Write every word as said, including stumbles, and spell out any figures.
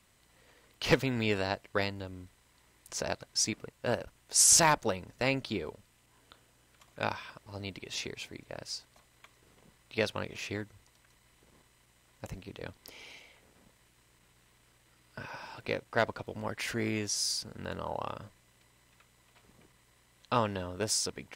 giving me that random sap sapling. Uh, sapling. Thank you. Ah, I'll need to get shears for you guys. Do you guys want to get sheared? I think you do. Uh, I'll get grab a couple more trees, and then I'll. Uh... Oh no, this is a big